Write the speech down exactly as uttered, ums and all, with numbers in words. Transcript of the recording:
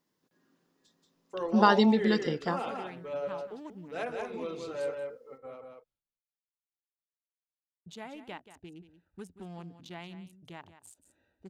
Vado in biblioteca. J. Gatsby was born James Gatz, the